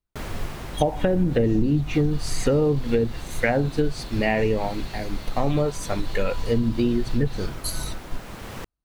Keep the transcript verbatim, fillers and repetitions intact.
Often the legion served with Francis Marion and Thomas Sumter in these missions.